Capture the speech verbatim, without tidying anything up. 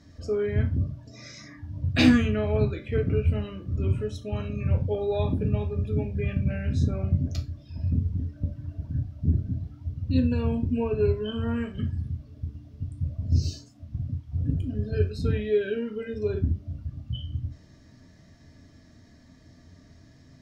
So yeah, you know, all the characters from the first one, you know, Olaf and all them's gonna be in there, so, you know, whatever, right? So yeah, everybody's like,